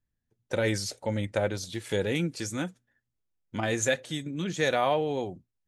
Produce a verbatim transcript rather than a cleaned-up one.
traz comentários diferentes, né? Mas é que, no geral,